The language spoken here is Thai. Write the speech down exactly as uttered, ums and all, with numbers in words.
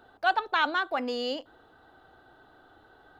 ก็ต้องตามมากกว่านี้